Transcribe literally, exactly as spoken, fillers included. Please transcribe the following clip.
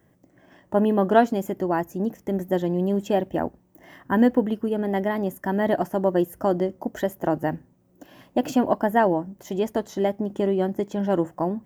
Pomimo groźnej sytuacji nikt w tym zdarzeniu nie ucierpiał, a my publikujemy nagranie z kamery osobowej Skody ku przestrodze. Jak się okazało, trzydziestotrzyletni kierujący ciężarówką